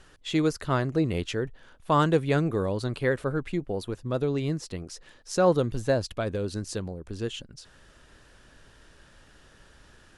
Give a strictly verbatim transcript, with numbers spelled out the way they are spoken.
She was kindly natured, fond of young girls, and cared for her pupils with motherly instincts seldom possessed by those in similar positions.